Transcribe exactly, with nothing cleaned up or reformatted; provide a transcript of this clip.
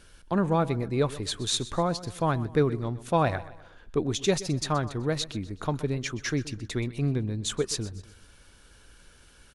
On arriving at the office, was surprised to find the building on fire, but was just in time to rescue the confidential treaty between England and Switzerland.